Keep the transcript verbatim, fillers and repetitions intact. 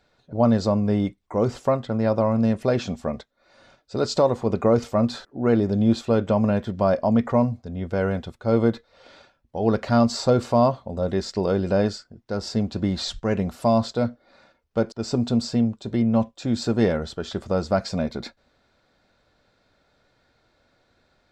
One is on the growth front and the other on the inflation front. So let's start off with the growth front. Really the news flow dominated by Omicron, the new variant of COVID. By all accounts so far, although it is still early days, it does seem to be spreading faster, but the symptoms seem to be not too severe, especially for those vaccinated.